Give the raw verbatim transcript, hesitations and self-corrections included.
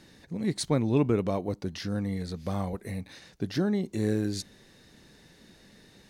Let me explain a little bit about what the journey is about. And the journey is